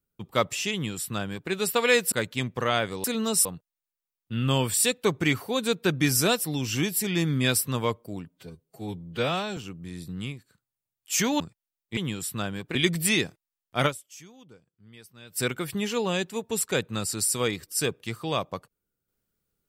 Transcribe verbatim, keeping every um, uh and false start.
К общению с нами предоставляется каким правилам. Но все, кто приходят, обязательно служители местного культа. Куда же без них? Чудо с нами или где? А раз чудо, местная церковь не желает выпускать нас из своих цепких лапок.